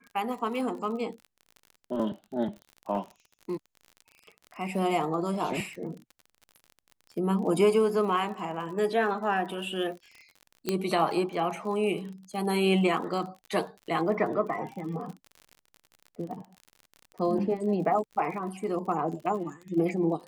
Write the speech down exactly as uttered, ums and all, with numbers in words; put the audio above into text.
反正它旁边很方便。嗯嗯，好。嗯，开车两个多小时，行吧？我觉得就是这么安排吧。那这样的话就是也比较也比较充裕，相当于两个整两个整个白天嘛，对吧？头天礼拜五晚上去的话，礼拜五晚上是没什么晚，